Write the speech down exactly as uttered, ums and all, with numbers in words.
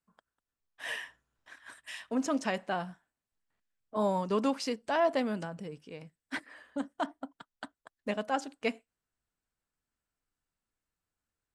엄청 잘 따. 어, 너도 혹시 따야 되면 나한테 얘기해. 내가 따줄게.